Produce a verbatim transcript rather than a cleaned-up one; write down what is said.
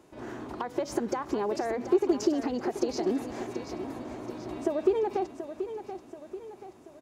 our fish some Daphnia, which are basically teeny tiny crustaceans. So we're feeding the fish. So we're feeding the fish. So we're feeding the fish.